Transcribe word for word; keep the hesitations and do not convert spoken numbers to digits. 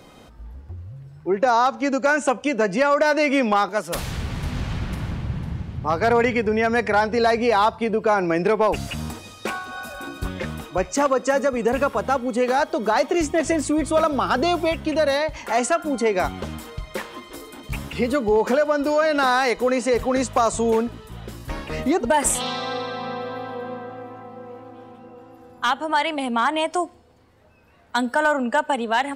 उल्टा आपकी दुकान सबकी धज्जियां उड़ा देगी माँ कसम। भागरवड़ी की दुनिया में क्रांति लाएगी आपकी दुकान महेंद्र भाऊ। बच्चा बच्चा जब इधर का पता पूछेगा तो गायत्री स्नैक्स एंड स्वीट्स वाला महादेव पेट किधर है ऐसा पूछेगा। ये जो गोखले बंधू है ना एकोणीस एकोणीस पासून ये तो... बस आप हमारे मेहमान हैं तो अंकल और उनका परिवार